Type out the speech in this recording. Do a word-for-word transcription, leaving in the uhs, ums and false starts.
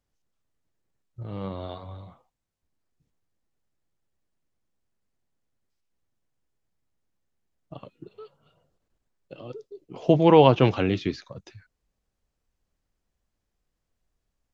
어, 어, 호불호가 좀 갈릴 수 있을 것 같아요.